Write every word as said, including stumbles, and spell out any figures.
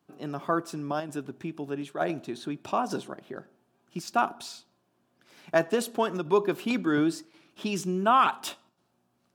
in the hearts and minds of the people that he's writing to. So he pauses right here. He stops. At this point in the book of Hebrews, he's not